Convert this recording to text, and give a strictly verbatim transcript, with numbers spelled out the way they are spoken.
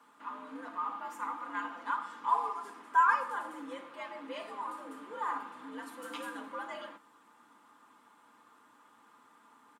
அவங்க வந்து இந்த மாங்காய் சாப்பிட்றனால அப்படின்னா அவங்களுக்கு வந்து தாய்ப்பால் இயற்கையாகவே வேகமாக வந்து ஊற நல்லா சுரந்து அந்த குழந்தைகளை